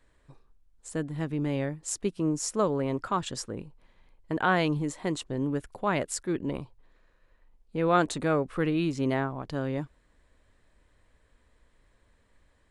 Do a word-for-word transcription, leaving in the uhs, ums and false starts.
said the heavy mayor, speaking slowly and cautiously, and eyeing his henchman with quiet scrutiny. "You want to go pretty easy now, I tell you."